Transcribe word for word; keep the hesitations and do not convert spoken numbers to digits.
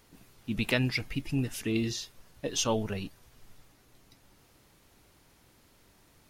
He begins repeating the phrase, "It's all right."